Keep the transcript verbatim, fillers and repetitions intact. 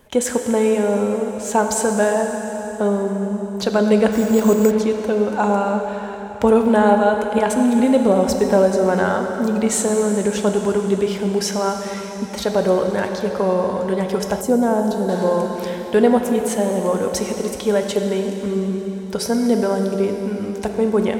Je schopný uh, sám sebe um, třeba negativně hodnotit a porovnávat. Já jsem nikdy nebyla hospitalizovaná, nikdy jsem nedošla do bodu, kdybych musela jít třeba do, nějaký, jako, do nějakého stacionáře nebo do nemocnice nebo do psychiatrické léčebny. To jsem nebyla nikdy v takovém bodě.